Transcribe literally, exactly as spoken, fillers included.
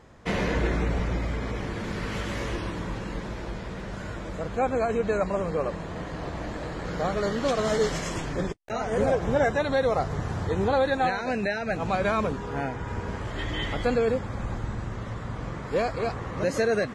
സർക്കാരിന് കാശ് കിട്ടിയത് നമ്മളെ സംബന്ധിച്ചോളം. താങ്കൾ എന്ത് പറഞ്ഞാലും നിങ്ങൾ എന്തേലും പേര് പറ. നിങ്ങളെ പേര് രാമൻ. രാമൻ രാമൻ അച്ഛന്റെ പേര് ദശരഥൻ.